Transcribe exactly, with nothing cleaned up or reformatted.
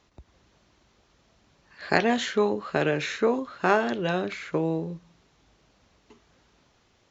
хорошо хорошо хорошо